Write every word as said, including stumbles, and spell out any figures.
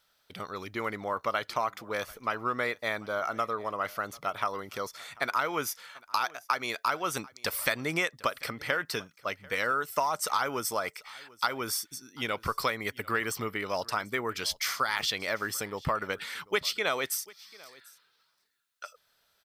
I don't really do anymore, but I talked with my roommate and uh, another one of my friends about Halloween Kills, and I was, I, I mean, I wasn't defending it, but compared to like their thoughts, I was like, I was, you know, proclaiming it the greatest movie of all time. They were just trashing every single part of it, which, you know, it's,